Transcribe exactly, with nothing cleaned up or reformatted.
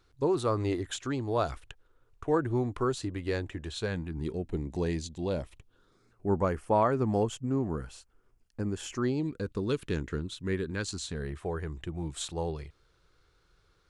those on the extreme left, toward whom Percy began to descend in the open glazed lift, were by far the most numerous, and the stream at the lift entrance made it necessary for him to move slowly.